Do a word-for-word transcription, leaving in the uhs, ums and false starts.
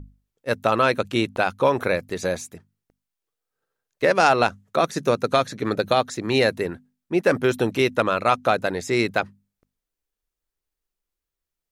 että on aika kiittää konkreettisesti. Keväällä kaksituhattakaksikymmentäkaksi mietin, miten pystyn kiittämään rakkaitani siitä,